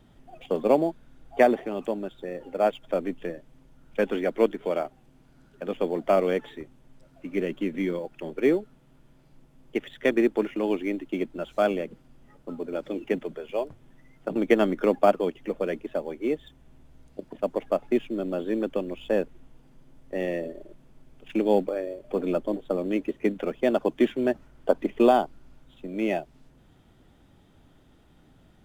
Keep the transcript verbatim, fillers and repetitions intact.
στον δρόμο και άλλες καινοτόμες δράσεις που θα δείτε φέτος για πρώτη φορά εδώ στο Βολτάρο έξι την Κυριακή δύο Οκτωβρίου. Και φυσικά επειδή πολλής λόγος γίνεται και για την ασφάλεια των ποδηλατών και των πεζών, θα έχουμε και ένα μικρό πάρκο κυκλοφοριακής αγωγής, όπου θα προσπαθήσουμε μαζί με τον ΟΣΕΔ, ε, το Σύλλογο ε, Ποδηλατών Θεσσαλονίκης και την Τροχέα, να φωτίσουμε τα τυφλά σημεία